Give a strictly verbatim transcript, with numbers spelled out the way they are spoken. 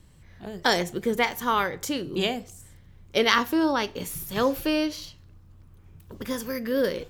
us. us because that's hard too. Yes. And I feel like it's selfish because we're good.